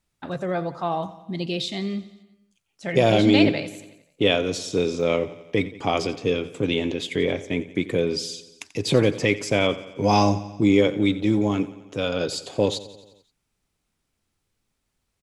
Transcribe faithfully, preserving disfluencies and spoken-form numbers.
with a robocall mitigation certification yeah, I mean, database. Yeah, this is a big positive for the industry, I think, because it sort of takes out, while we uh, we do want the whole